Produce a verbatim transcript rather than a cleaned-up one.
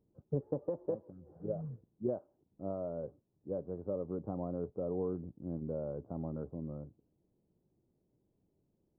yeah, yeah, uh, yeah. Check us out over at timeline earth dot org and uh, Timeline Earth on the